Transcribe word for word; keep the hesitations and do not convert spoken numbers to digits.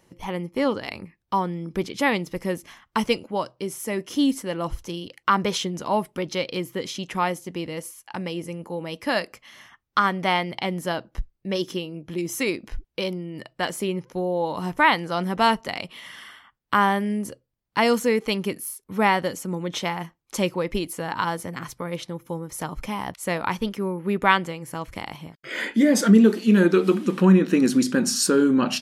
Helen Fielding on Bridget Jones, because I think what is so key to the lofty ambitions of Bridget is that she tries to be this amazing gourmet cook and then ends up making blue soup in that scene for her friends on her birthday. And I also think it's rare that someone would share takeaway pizza as an aspirational form of self-care. So I think you're rebranding self-care here. Yes, I mean, look, you know, the, the, the poignant thing is we spent so much